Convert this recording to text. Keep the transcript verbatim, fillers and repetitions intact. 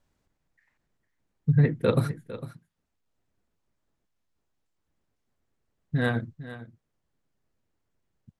এই তো। এই তো। হ্যাঁ। হ্যাঁ।